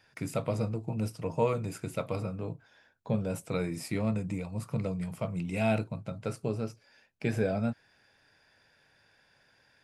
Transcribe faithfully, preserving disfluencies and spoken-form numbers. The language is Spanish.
¿Qué está pasando con nuestros jóvenes? ¿Qué está pasando con las tradiciones, digamos, con la unión familiar, con tantas cosas que se dan